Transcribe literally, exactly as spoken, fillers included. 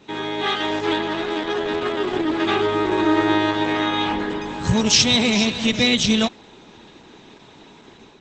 خورشید که به جلو